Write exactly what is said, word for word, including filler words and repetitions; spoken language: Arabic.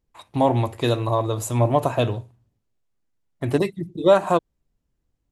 هتمرمط كده النهارده، بس مرمطة حلوة. انت ليك في السباحة؟